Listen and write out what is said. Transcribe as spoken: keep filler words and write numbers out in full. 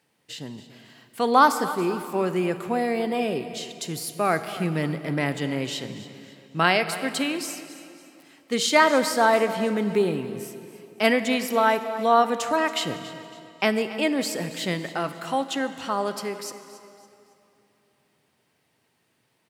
Philosophy for the Aquarian Age to spark human imagination. My expertise? The shadow side of human beings, energies like law of attraction, and the intersection of culture, politics,